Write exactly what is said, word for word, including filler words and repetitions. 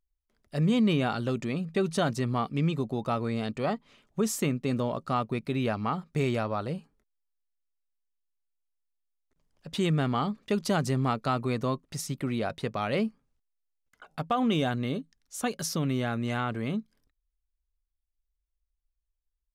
အမြင့်နေရအလုပ်တွင်ပြုတ်ကျခြင်းမှမိမိကိုယ်ကိုကာကွယ်ရန်အတွက်ဝတ်ဆင်သင့်သောအကာအကွယ်ကိရိယာမှာဘယ်ရာပါလဲအဖြေမှန်မှာပြုတ်ကျခြင်းမှကာကွယ်သောပစ္စည်းကိရိယာဖြစ်ပါတယ်အပေါက်နေရာနှင့်စိုက်အစွန်နေရာများတွင်